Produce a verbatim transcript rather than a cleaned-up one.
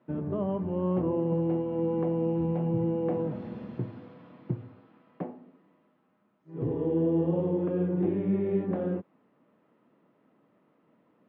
땀으로